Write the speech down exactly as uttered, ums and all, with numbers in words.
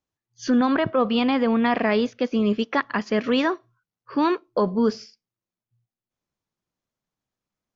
Su nombre proviene de una raíz que significa "hacer ruido", "hum" o "buzz".